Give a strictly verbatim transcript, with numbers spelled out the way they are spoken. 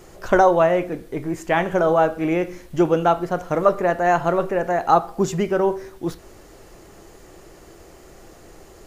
खड़ा हुआ है, एक एक स्टैंड खड़ा हुआ है आपके लिए, जो बंदा आपके साथ हर वक्त रहता है, हर वक्त रहता है, आप कुछ भी करो उस